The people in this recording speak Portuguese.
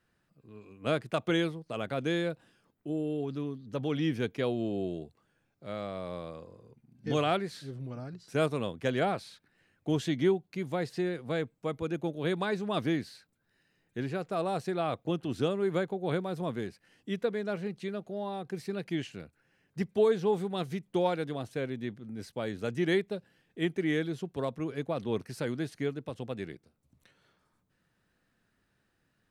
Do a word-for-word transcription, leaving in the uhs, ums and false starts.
né, que está preso, está na cadeia. O do, da Bolívia, que é o uh, Morales. Evo Morales. Certo ou não? Que, aliás, conseguiu que vai, ser, vai, vai poder concorrer mais uma vez. Ele já está lá, sei lá, quantos anos e vai concorrer mais uma vez. E também na Argentina com a Cristina Kirchner. Depois houve uma vitória de uma série de, nesse país da direita, entre eles o próprio Equador, que saiu da esquerda e passou para a direita.